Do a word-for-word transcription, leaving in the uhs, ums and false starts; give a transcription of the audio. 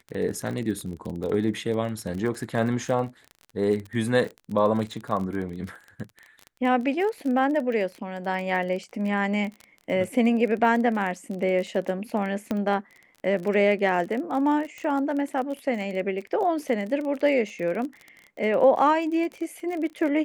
Eee, sen ne diyorsun bu konuda? Öyle bir şey var mı sence? Yoksa kendimi şu an eee, hüzne bağlamak için kandırıyor muyum? Ya biliyorsun ben de buraya sonradan yerleştim. Yani e, senin gibi ben de Mersin'de yaşadım. Sonrasında e, buraya geldim. Ama şu anda mesela bu seneyle birlikte on senedir burada yaşıyorum. E, o aidiyet hissini bir türlü